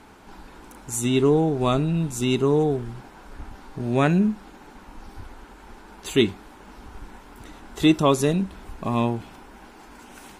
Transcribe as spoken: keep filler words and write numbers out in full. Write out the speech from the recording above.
zero one zero one three three thousand uh,